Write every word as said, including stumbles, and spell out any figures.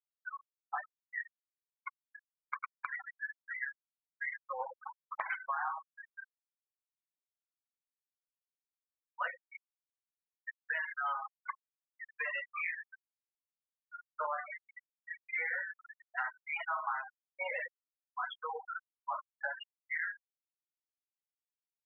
on my head, my shoulders, my chest here.